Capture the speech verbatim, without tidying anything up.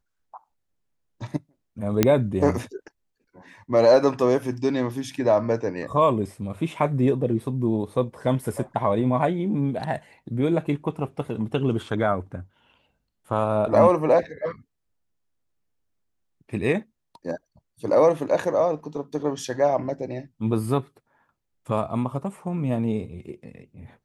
يعني بجد يعني. بني ادم طبيعي في الدنيا مفيش كده عامه يعني. خالص ما فيش حد يقدر يصد صد خمسة ستة حواليه، ما هي ه- بيقول لك ايه، الكترة بتخ- بتغلب الشجاعة وبتاع. في فأم الاول وفي الاخر آه. في الايه؟ يعني في الاول وفي الاخر اه الكتره بتغلب الشجاعه عامه يعني. بالظبط. فاما خطفهم يعني،